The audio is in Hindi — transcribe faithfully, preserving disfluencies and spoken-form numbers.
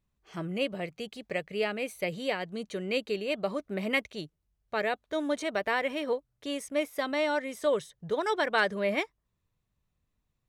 हमने भर्ती की प्रक्रिया में सही आदमी चुनने के लिए बहुत मेहनत की, पर अब तुम मुझे बता रहे हो कि इसमें समय और रिसोर्स दोनों बर्बाद हुए हैं?